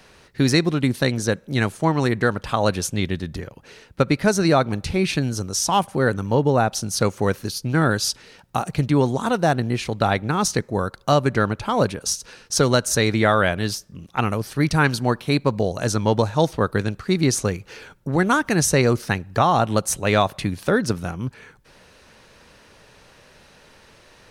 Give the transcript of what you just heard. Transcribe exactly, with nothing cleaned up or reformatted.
who's able to do things that, you know, formerly a dermatologist needed to do. But because of the augmentations and the software and the mobile apps and so forth, this nurse uh, can do a lot of that initial diagnostic work of a dermatologist. So let's say the R N is, I don't know, three times more capable as a mobile health worker than previously. We're not going to say, oh, thank God, let's lay off two-thirds of them.